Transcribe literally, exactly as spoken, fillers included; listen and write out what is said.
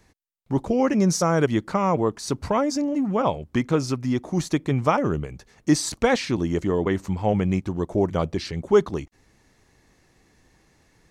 Recording inside of your car works surprisingly well because of the acoustic environment, especially if you're away from home and need to record an audition quickly.